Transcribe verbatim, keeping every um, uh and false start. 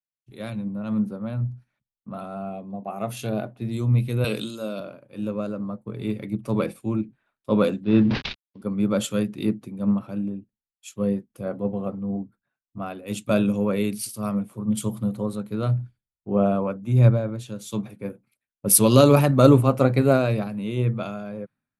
يعني إن أنا من زمان ما ما باعرفش أبتدي يومي كده إلا إلا بقى لمّا آكل إيه، أجيب طبق الفول، طبق البيض، وجنبيه بقى شوية إيه، بتنجان مخلل، شوية بابا غنوج، مع العيش بقى اللي هو إيه، لسه طالع من الفرن سخن طازة كده، و وأدّيها بقى يا باشا الصبح كده. بس والله الواحد بقى له فترة كده يعني إيه، بقى